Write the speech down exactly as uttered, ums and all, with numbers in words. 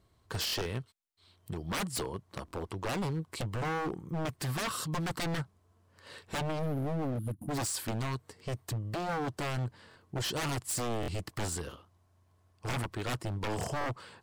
קשה. לעומת זאת, הפורטוגלים קיבלו מטווח במתנה. הם הראו ריכוז הספינות, הטביעו אותן, ושאר הצי התפזר. רוב הפיראטים ברחו